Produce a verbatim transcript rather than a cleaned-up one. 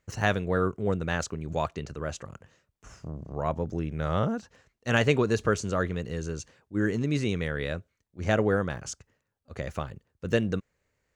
having wear, worn the mask when you walked into the restaurant? Probably not. And I think what this person's argument is, is we were in the museum area. We had to wear a mask. Okay, fine. But then the